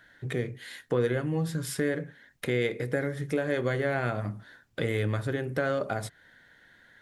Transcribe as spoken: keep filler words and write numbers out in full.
Ok, podríamos hacer que este reciclaje vaya eh, más orientado a